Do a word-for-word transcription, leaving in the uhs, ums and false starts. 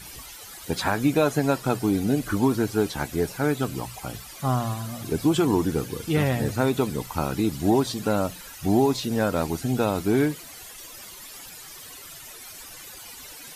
자기가 생각하고 있는 그곳에서의 자기의 사회적 역할, 아. 그러니까 소셜 롤이라고 하죠. 예. 네, 사회적 역할이 무엇이다, 무엇이냐라고 생각을